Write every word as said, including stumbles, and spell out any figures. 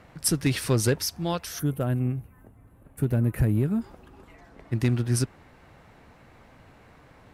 Schütze dich vor Selbstmord für deinen, für deine Karriere, indem du diese